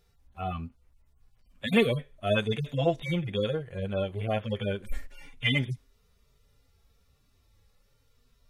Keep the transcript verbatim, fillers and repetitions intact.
Um, anyway, uh, they get the whole team together, and uh, we have like a game.